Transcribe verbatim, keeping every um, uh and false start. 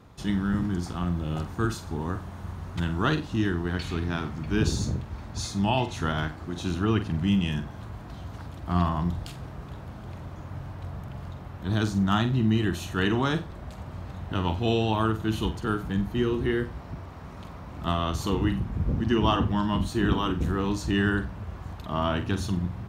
Sitting room is on the first floor, and then right here we actually have this small track, which is really convenient. Um, it has ninety meter straightaway. We have a whole artificial turf infield here, uh, so we we do a lot of warm-ups here, a lot of drills here. Uh, get some